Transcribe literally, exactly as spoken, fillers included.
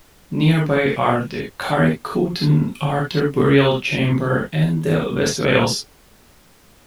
Nearby are the Carrickcoulton Arthur Burial Chamber and the West Wales